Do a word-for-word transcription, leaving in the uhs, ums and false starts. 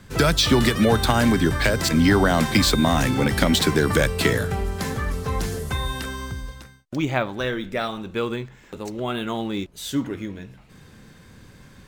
Dutch, you'll get more time with your pets and year-round peace of mind when it comes to their vet care. We have Larry Gall in the building, the one and only superhuman.